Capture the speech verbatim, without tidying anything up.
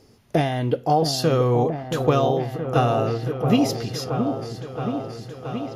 and also twelve of these pieces.